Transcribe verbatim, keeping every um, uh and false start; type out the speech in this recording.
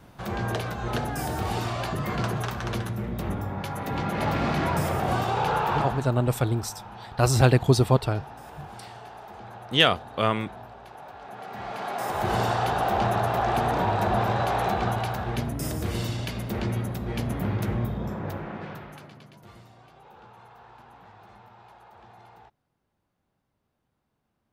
Und auch miteinander verlinkst. Das ist halt der große Vorteil. Ja, ähm...